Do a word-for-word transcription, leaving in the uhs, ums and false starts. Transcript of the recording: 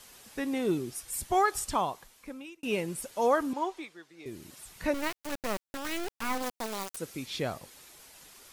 the news, sports talk, comedians, or movie reviews. Connect with a three-hour philosophy show.